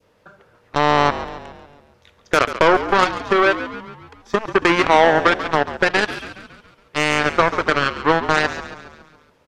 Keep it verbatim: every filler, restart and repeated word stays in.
It's got a bow front to it. Seems to be all original finish. And it's also got a real nice